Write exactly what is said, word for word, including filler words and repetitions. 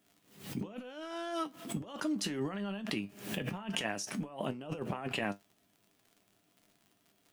What up? Welcome to Running on Empty, a podcast. Well, another podcast